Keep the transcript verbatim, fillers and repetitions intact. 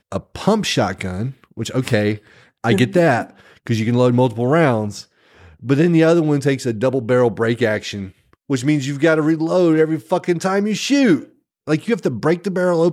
a pump shotgun, which, okay, I get that because you can load multiple rounds. But then the other one takes a double barrel break action, which means you've got to reload every fucking time you shoot. Like, you have to break the barrel open